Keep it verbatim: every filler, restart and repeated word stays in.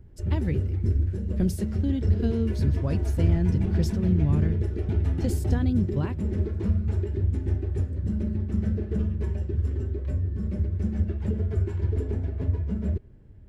Everything from secluded coves with white sand and crystalline water to stunning black